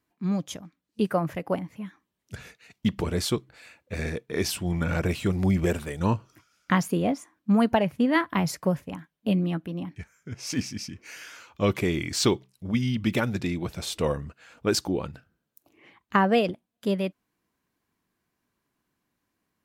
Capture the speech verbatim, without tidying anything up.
Mucho y con frecuencia. Y por eso eh, es una región muy verde, ¿no? Así es, muy parecida a Escocia, en mi opinión. Sí, sí, sí. Okay, so we began the day with a storm. Let's go on. Abel, que de